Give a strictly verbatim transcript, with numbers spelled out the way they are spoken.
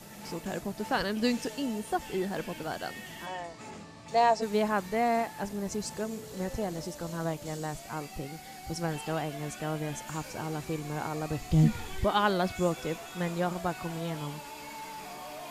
stort Harry Potter-fan. Eller du är inte så insatt i Harry Potter-världen. Nej. Nej, alltså vi hade, alltså mina syskon, mina tre syskon har verkligen läst allting på svenska och engelska och vi har haft alla filmer och alla böcker på alla språk typ. Men jag har bara kommit igenom